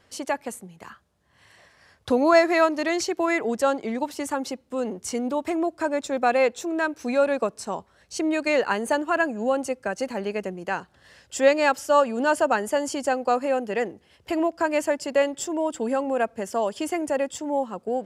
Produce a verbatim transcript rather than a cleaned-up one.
시작했습니다. 동호회 회원들은 십오일 오전 일곱 시 삼십 분 진도 팽목항을 출발해 충남 부여를 거쳐 십육일 안산 화랑 유원지까지 달리게 됩니다. 주행에 앞서 윤화섭 안산시장과 회원들은 팽목항에 설치된 추모 조형물 앞에서 희생자를 추모하고